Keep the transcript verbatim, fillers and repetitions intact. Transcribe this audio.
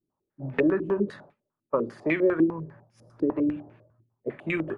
Diligent, persevering, steady, acute